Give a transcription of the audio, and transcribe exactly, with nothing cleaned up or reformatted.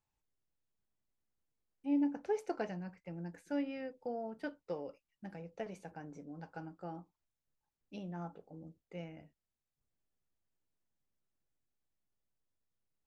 えーなんか都市とかじゃなくても、なんかそういう、こう、ちょっと、なんかゆったりした感じもなかなかいいなとか思って。